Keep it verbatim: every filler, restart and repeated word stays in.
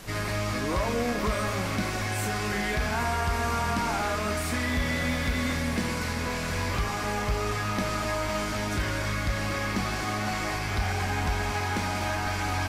over to reality.